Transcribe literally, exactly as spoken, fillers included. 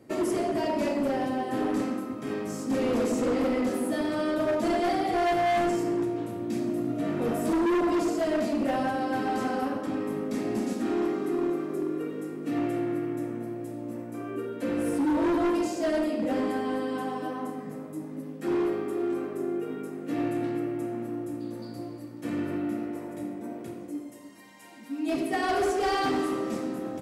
Niech cały świat